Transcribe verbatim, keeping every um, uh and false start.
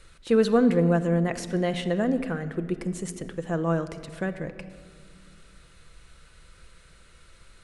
She was wondering whether an explanation of any kind would be consistent with her loyalty to Frederick.